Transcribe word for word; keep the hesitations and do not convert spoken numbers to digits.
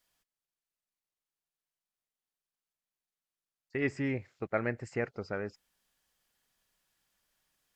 Sí, sí, totalmente cierto, ¿sabes?